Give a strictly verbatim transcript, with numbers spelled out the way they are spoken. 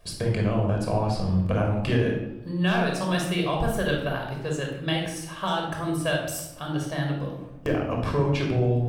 just thinking, oh, that's awesome, but I don't get it. No, it's almost the opposite of that because it makes hard concepts understandable. Yeah, approachable,